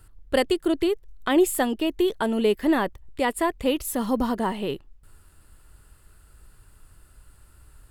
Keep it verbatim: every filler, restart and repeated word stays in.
प्रतिकृतीत आणि संकेती अनुलेखनात त्याचा थेट सहभाग आहे.